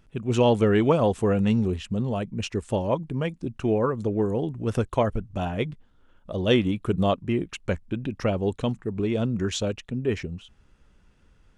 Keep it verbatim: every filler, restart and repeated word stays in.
It was all very well for an Englishman like Mister Fogg to make the tour of the world with a carpet-bag. A lady could not be expected to travel comfortably under such conditions.